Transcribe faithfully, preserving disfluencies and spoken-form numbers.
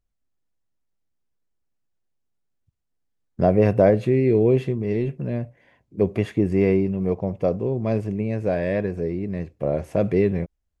Na verdade, hoje mesmo, né, eu pesquisei aí no meu computador umas linhas aéreas aí, né, para saber, né,